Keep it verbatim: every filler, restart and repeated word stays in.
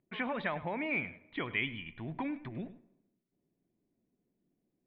有时候想活命就得以毒攻毒。